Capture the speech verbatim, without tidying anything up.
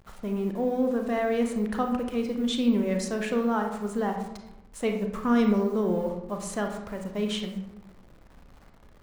Singing all the various and complicated machinery of social life was left, save the primal law of self-preservation.